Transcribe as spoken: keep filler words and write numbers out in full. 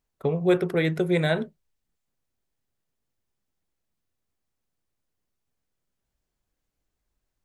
¿Cómo fue tu proyecto final?